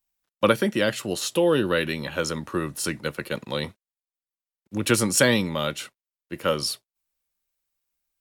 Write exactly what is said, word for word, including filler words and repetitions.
but I think the actual story writing has improved significantly. Which isn't saying much, because